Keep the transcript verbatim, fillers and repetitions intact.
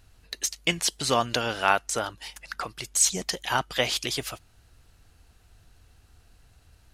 und ist insbesondere ratsam, wenn komplizierte erbrechtliche Ver